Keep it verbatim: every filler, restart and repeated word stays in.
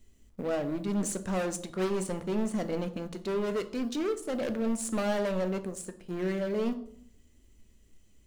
"Well, you didn't suppose degrees and things had anything to do with it, did you?" said Edwin, smiling a little superiorly.